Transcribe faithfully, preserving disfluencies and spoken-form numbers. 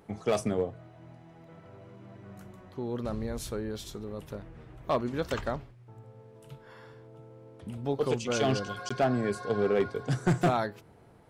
Chlasnęło. Kurna, mięso i jeszcze dwa te. O, biblioteka. Book po co ci książki? Czytanie jest overrated. Tak.